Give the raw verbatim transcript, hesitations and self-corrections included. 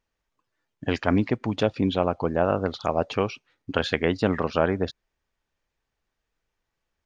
El camí que puja fins a la Collada dels Gavatxos ressegueix el Rosari de Sant Pere.